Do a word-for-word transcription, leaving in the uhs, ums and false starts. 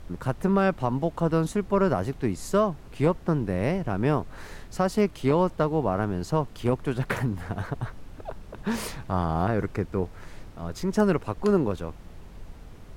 같은 말 반복하던 술버릇 아직도 있어? 귀엽던데? 라며 사실 귀여웠다고 말하면서 기억 조작한다. 아, 이렇게 또 어, 칭찬으로 바꾸는 거죠.